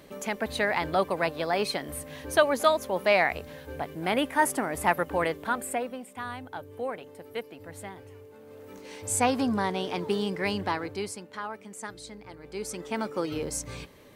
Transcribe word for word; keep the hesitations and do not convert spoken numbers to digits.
temperature, and local regulations, so results will vary. But many customers have reported pump savings time of forty to fifty percent. Saving money and being green by reducing power consumption and reducing chemical use